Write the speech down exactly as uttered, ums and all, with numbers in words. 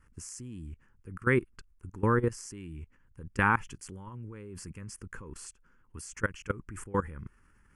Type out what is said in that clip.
the sea, the great, the glorious sea, that dashed its long waves against the coast, was stretched out before him.